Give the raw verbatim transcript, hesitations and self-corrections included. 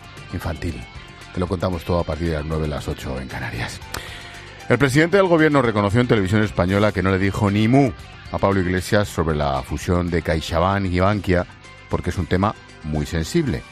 infantil. Te lo contamos todo a partir de las nueve, las ocho en Canarias. El presidente del gobierno reconoció en televisión española que no le dijo ni mu a Pablo Iglesias sobre la fusión de CaixaBank y Bankia porque es un tema muy sensible.